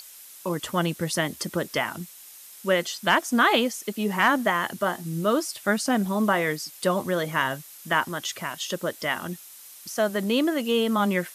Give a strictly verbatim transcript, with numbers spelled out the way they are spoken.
or twenty percent to put down, which that's nice if you have that, but most first-time homebuyers don't really have that much cash to put down. So the name of the game on your